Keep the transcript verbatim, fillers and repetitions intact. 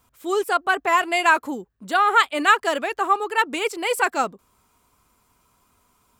फूल सब पर पैर नहि राखू! जँ अहाँ एना करबै तऽ हम ओकरा बेच नहि सकब!